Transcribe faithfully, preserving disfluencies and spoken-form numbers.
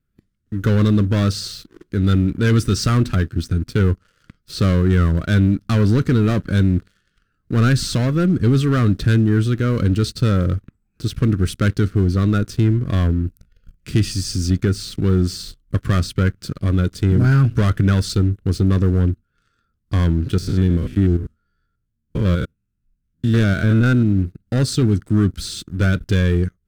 going on the bus, and then there was the Sound Tigers then too. So, you know, and I was looking it up, and when I saw them, it was around ten years ago, and just to just put into perspective who was on that team, um, Casey Cizikas was a prospect on that team. Wow. Brock Nelson was another one, um, just to name a few. But, yeah, and then also with groups that day,